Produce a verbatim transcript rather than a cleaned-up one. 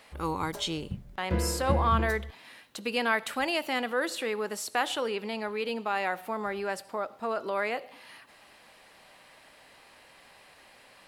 org. I'm so honored to begin our twentieth anniversary with a special evening, a reading by our former U S Poet Laureate,